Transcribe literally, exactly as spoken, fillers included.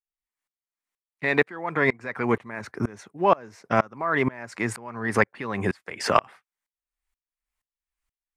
And if you're wondering exactly which mask this was, uh, the Marty mask is the one where he's like peeling his face off.